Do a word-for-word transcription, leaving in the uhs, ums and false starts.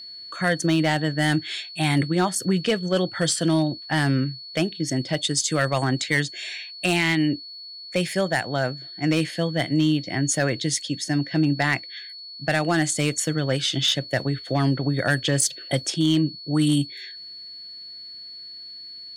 cards made out of them. And we also, we give little personal um, thank yous and touches to our volunteers, and they feel that love and they feel that need. And so it just keeps them coming back. But I want to say it's the relationship that we formed. We are just a team. We